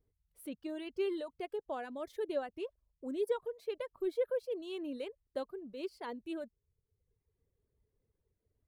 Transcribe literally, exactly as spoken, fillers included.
সিকিউরিটির লোকটাকে পরামর্শ দেওয়াতে উনি যখন সেটা খুশি খুশি নিয়ে নিলেন, তখন বেশ শান্তি হচ্ছিল।